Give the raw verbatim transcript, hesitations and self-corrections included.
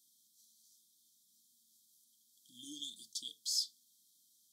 Lunar eclipse.